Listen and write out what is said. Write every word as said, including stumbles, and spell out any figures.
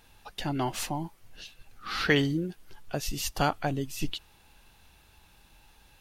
Qu'un enfant, Shane, assista à l'exécution.